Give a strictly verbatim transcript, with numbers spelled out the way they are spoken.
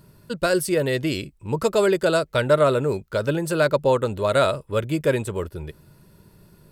Cerebral palsy అనేది ముఖకవళికల కండరాలను కదిలించలేకపోవడం ద్వారా వర్గీకరించబడుతుంది.